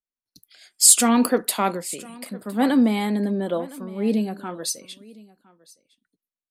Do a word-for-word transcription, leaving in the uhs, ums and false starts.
Strong cryptography can prevent a man in the middle from reading a conversation.